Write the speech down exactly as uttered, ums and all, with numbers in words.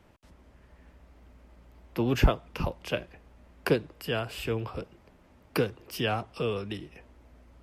赌场讨债更加凶狠，更加恶劣。